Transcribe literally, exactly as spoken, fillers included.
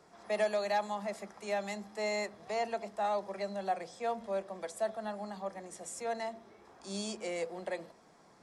Pero logramos efectivamente ver lo que estaba ocurriendo en la región, poder conversar con algunas organizaciones y eh, un reencuentro.